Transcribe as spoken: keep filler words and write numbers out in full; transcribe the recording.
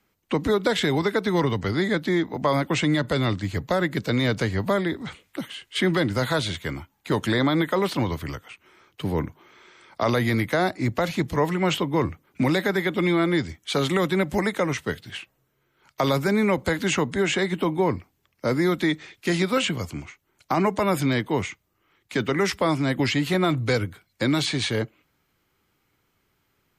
Το οποίο εντάξει, εγώ δεν κατηγορώ το παιδί, γιατί ο Παναθηναϊκός εννιά πέναλτι είχε πάρει και τα εννιά τα είχε βάλει. Εντάξει, συμβαίνει, θα χάσει και ένα. Και ο Κλέιμαν είναι καλός τερματοφύλακας του Βόλου. Αλλά γενικά υπάρχει πρόβλημα στον γκολ. Μου λέγατε και τον Ιωαννίδη. Σας λέω ότι είναι πολύ καλός παίκτης. Αλλά δεν είναι ο παίκτης ο οποίος έχει τον γκολ. Δηλαδή ότι και έχει δώσει βαθμούς. Αν ο Παναθηναϊκός, και το λέω στους Παναθηναϊκούς, είχε έναν Μπέργκ, ένα Σισέ,